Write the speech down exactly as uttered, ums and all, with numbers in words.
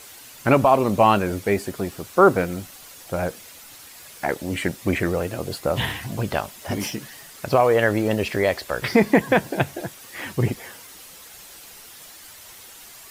I know bottled and bonded is basically for bourbon, but I, we should we should really know this stuff. We don't. That's, that's why we interview industry experts. we